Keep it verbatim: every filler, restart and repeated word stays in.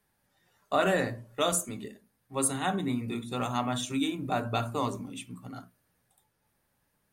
آره راست می‌گه، واسه همینه این دکترا همش روی این بدبختا آزمایش می‌کنن.